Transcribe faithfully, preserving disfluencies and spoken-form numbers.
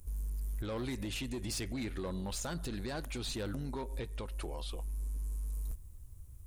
Lolly decide di seguirlo nonostante il viaggio sia lungo e tortuoso.